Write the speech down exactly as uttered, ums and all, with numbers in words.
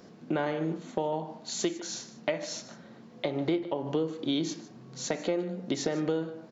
nine four six S and date of birth is second December